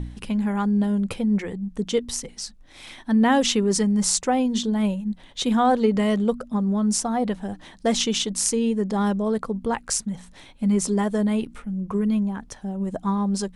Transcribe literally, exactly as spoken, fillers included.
seeking her unknown kindred, the gypsies. And now she was in this strange lane. She hardly dared look on one side of her, lest she should see the diabolical blacksmith in his leathern apron grinning at her with arms